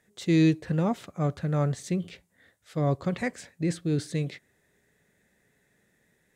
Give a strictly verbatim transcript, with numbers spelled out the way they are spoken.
To turn off or turn on sync for context, this will sync